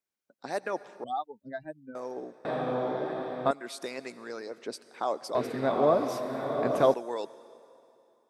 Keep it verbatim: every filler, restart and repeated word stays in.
I had no problem. Like, I had no understanding really of just how exhausting that was until the world